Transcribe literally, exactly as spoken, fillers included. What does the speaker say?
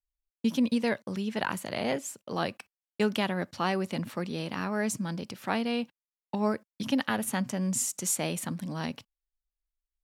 You can either leave it as it is, like you'll get a reply within forty-eight hours, Monday to Friday, or you can add a sentence to say something like,